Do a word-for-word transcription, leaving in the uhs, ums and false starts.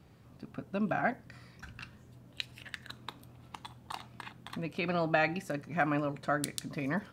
to put them back. And they came in a little baggie so I could have my little Target container.